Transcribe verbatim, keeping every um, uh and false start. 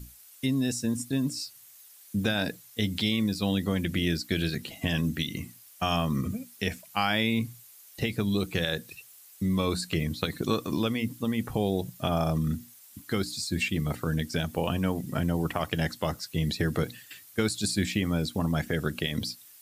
in this instance that a game is only going to be as good as it can be. Um, mm-hmm. If I take a look at most games, like l- let me let me pull um, Ghost of Tsushima for an example. I know I know we're talking Xbox games here, but Ghost of Tsushima is one of my favorite games.